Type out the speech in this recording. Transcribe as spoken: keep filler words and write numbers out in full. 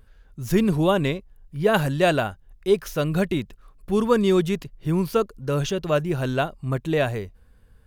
झिनहुआने या हल्ल्याला एक संघटित, पूर्वनियोजित हिंसक दहशतवादी हल्ला म्हटले आहे.